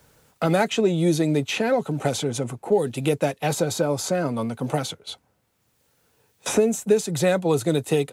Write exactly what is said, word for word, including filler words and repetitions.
I'm actually using the channel compressors of a chord to get that S S L sound on the compressors. Since this example is going to take